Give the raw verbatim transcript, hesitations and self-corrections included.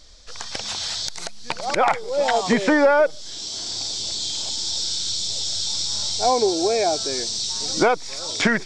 Yeah. You see that? I don't know, way out there. That's two.